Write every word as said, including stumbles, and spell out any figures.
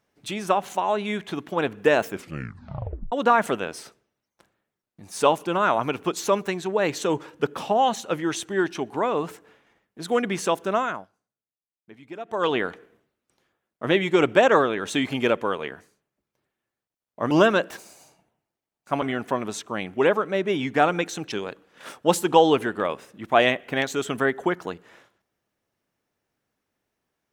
Jesus, I'll follow you to the point of death. If I will die for this. In self-denial, I'm going to put some things away. So the cost of your spiritual growth is going to be self-denial. Maybe you get up earlier. Or maybe you go to bed earlier so you can get up earlier. Or limit how long you're in front of a screen. Whatever it may be, you've got to make some to it. What's the goal of your growth? You probably can answer this one very quickly.